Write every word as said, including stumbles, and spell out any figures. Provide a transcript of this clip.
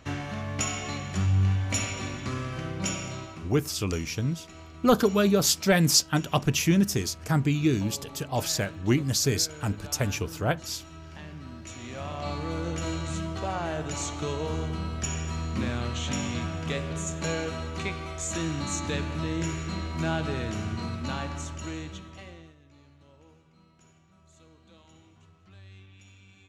With solutions, look at where your strengths and opportunities can be used to offset weaknesses and potential threats. By the score. Now she gets her kicks in Stepney, not in Knightsbridge.